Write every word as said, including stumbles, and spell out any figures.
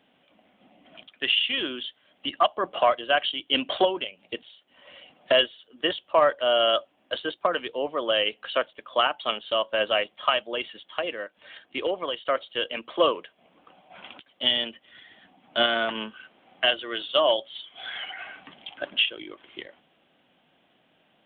the shoes, the upper part is actually imploding. It's as this part, uh, as this part of the overlay starts to collapse on itself as I tie the laces tighter, the overlay starts to implode. And um, as a result, I can show you over here.